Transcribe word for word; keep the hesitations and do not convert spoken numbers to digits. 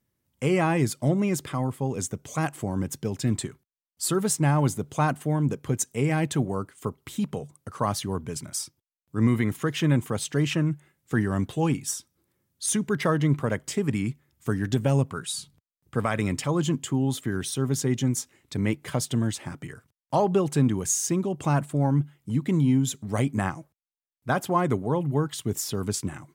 A I is only as powerful as the platform it's built into. ServiceNow is the platform that puts A I to work for people across your business, removing friction and frustration for your employees, supercharging productivity for your developers, providing intelligent tools for your service agents to make customers happier, all built into a single platform you can use right now. That's why the world works with ServiceNow.